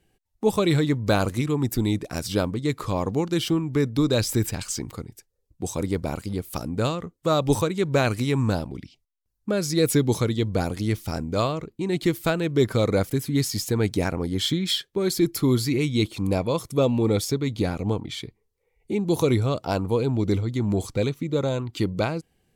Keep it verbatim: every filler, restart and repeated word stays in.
بخاری‌های برقی رو میتونید از جنبه کاربردشون به دو دسته تقسیم کنید: بخاری برقی فندار و بخاری برقی معمولی. مزیت بخاری برقی فندار اینه که فن بکار رفته توی سیستم گرمایشیش باعث توزیع یک نواخت و مناسب گرما میشه. این بخاری‌ها انواع مدل‌های مختلفی دارن که بعض